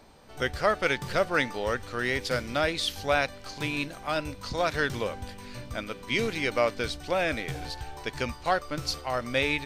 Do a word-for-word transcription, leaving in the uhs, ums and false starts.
The carpeted covering board creates a nice, flat, clean, uncluttered look. And the beauty about this plan is the compartments are made